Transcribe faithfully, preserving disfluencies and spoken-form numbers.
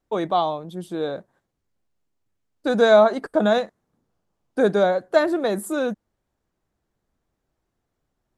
一磅，就是对对啊，一可能对对，但是每次